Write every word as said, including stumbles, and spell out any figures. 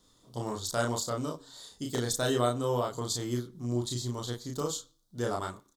como nos está demostrando, y que le está llevando a conseguir muchísimos éxitos de la mano.